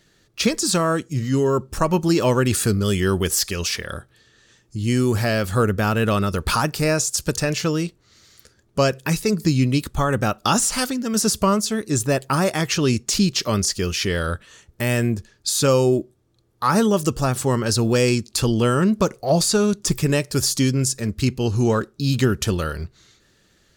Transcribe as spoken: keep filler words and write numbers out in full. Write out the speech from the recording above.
Chances are you're probably already familiar with Skillshare. You have heard about it on other podcasts, potentially. But I think the unique part about us having them as a sponsor is that I actually teach on Skillshare. And so I love the platform as a way to learn, but also to connect with students and people who are eager to learn.